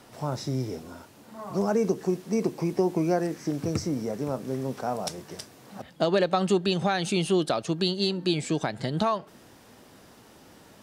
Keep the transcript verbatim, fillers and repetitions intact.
判死刑啊！我啊，你都开，你都开刀开到你神经死去啊！你嘛免讲脚嘛袂行。而为了帮助病患迅速找出病因并舒缓疼痛。